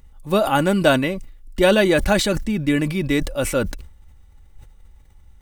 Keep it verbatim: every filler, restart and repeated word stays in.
व आनंदाने त्याला यथाशक्ती देणगी देत असत.